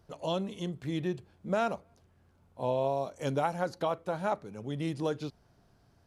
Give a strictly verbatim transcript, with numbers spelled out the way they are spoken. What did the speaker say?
unimpeded manner. Uh, and that has got to happen, and we need legislation.